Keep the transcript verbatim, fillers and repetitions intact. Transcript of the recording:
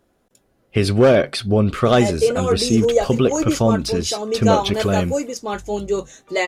His works won prizes and received public performances to much acclaim.